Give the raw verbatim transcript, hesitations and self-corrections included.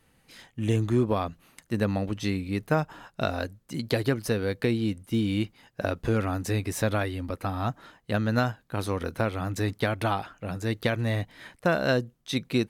Linguba the Mabuji Gita, Gagab Zevekai di Per Ranze Gisara Yimbata, Yamena, Kazoreta, Ranze Garda, Ranze Garne, Ta Jigit